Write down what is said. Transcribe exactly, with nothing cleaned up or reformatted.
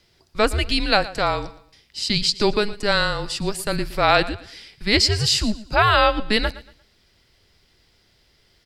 ואז מגיעים לאתר שאשתו בנתה או שהוא עשה לבד, ויש איזשהו פער בין